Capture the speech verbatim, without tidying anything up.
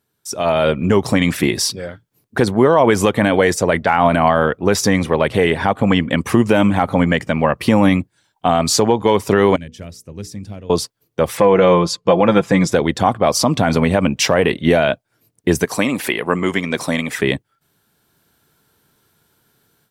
uh, no cleaning fees. Yeah. Because we're always looking at ways to like dial in our listings. We're like, hey, how can we improve them? How can we make them more appealing? Um, so we'll go through and adjust the listing titles, the photos. But one of the things that we talk about sometimes, and we haven't tried it yet, is the cleaning fee, removing the cleaning fee.